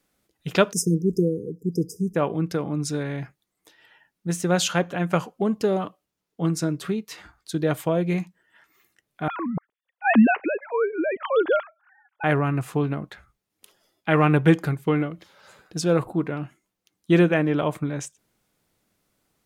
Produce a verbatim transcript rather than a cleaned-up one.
Ich glaube, das ist 'n guter guter Tweet da unter unsere wisst ihr was? Schreibt einfach unter unseren Tweet zu der Folge, ähm I run a full node. I run a Bitcoin full node. Das wäre doch gut, ja. Jeder, der eine laufen lässt.